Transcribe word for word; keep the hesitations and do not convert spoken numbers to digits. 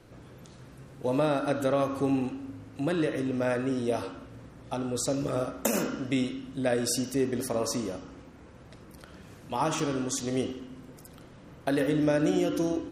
وما أدراكم ما العلمانية المسمى بلايسيتي بالفرنسية. معاشر المسلمين، العلمانية